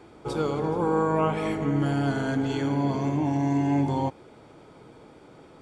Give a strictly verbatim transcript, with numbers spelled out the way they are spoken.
الرحمن